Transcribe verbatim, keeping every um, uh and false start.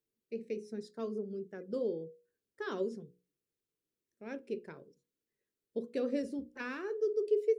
Perfeições causam muita dor? Causam, claro que causam, porque é o resultado do que